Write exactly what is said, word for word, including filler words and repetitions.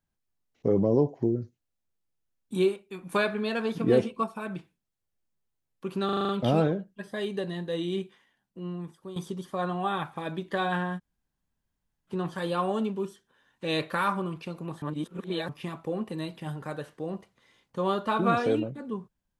Foi uma loucura. E foi a primeira vez que eu E viajei a- com a Fábio, porque não tinha Ah, é? outra saída, né? Daí uns conhecidos falaram, ah, a Fábio tá que não saía ônibus, é, carro não tinha como sair, não tinha ponte, né? Tinha arrancado as pontes. Então eu Não tava sei, mas. ilhado.